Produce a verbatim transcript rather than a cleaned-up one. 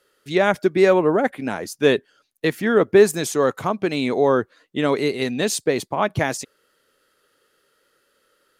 You have to be able to recognize that if you're a business or a company or, you know, in, in this space, podcasting,